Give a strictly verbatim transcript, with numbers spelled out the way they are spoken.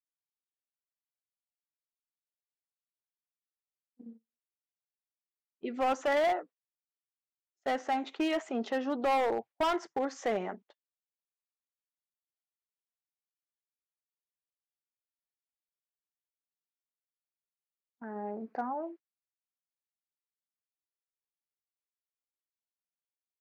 E você, você sente que, assim, te ajudou quantos por cento? Ah, então...